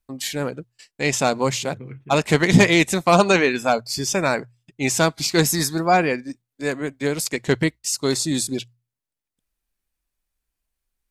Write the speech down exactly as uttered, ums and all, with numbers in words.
Bunu düşünemedim. Neyse abi boş ver. Okey. Arada köpekle eğitim falan da veririz abi. Düşünsene abi. İnsan psikolojisi yüz bir var ya. di- di- Diyoruz ki köpek psikolojisi yüz bir.